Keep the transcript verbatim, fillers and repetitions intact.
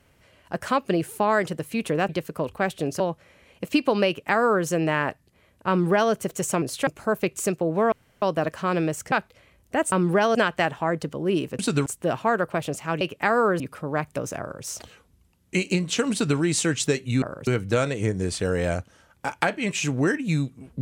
a company far into the future? That's a difficult question. So if people make errors in that um, relative to some perfect, simple world that economists conduct, that's um, rel- not that hard to believe. It's, so the, the harder question is how to make errors, you correct those errors. In terms of the research that you have done in this area, I'd be interested, where do you